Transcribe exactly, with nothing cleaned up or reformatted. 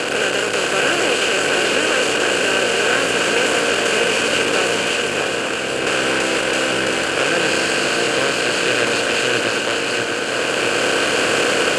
Анализ ситуации с первой обеспечения безопасности.